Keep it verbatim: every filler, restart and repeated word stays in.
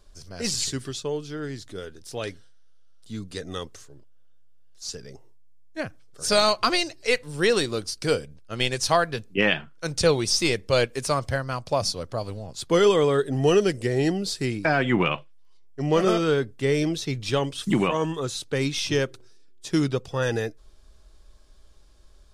He's a super soldier. He's good. It's like you getting up from sitting. Yeah. So, I mean, it really looks good. I mean, it's hard to yeah until we see it, but it's on Paramount Plus, so I probably won't. Spoiler alert, in one of the games, he... Uh, you will. In one uh-huh. of the games, he jumps you from will. a spaceship to the planet